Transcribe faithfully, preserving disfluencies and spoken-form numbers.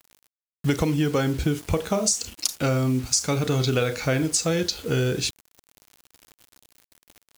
Willkommen hier beim P I F Podcast. Ähm, Pascal hatte heute leider keine Zeit. Äh, ich